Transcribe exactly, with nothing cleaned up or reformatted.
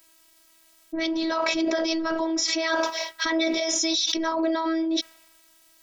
Wenn die Lok hinter den Waggons fährt, handelt es sich genau genommen nicht